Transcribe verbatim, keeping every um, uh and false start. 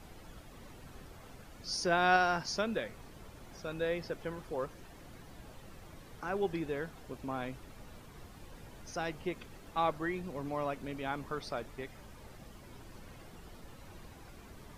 Uh, Sunday, Sunday, September fourth, I will be there with my sidekick Aubrey, or more like maybe I'm her sidekick.